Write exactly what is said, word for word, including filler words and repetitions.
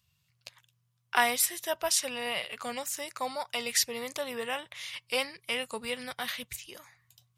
A esta etapa se le conoce como el experimento liberal en el gobierno egipcio.